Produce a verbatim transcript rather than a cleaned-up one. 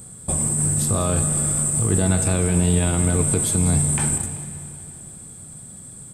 so that we don't have to have any uh, metal clips in there.